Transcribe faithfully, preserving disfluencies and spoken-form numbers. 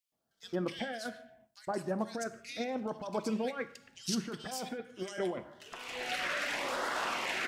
in the past by Democrats and Republicans alike. You should pass it right away.